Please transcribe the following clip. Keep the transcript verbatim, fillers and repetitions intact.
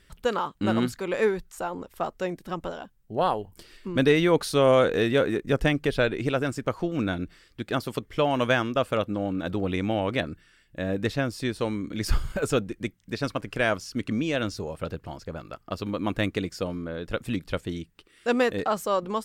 när mm. de skulle ut sen för att de inte trampade det. Wow. Mm. Men det är ju också, jag, jag tänker så här, hela den situationen, du kan alltså få ett plan att vända för att någon är dålig i magen. Eh, det känns ju som, liksom, alltså, det, det, det känns som att det krävs mycket mer än så för att ett plan ska vända. Alltså man tänker liksom tra- flygtrafik. Nej, men, eh, alltså, det måste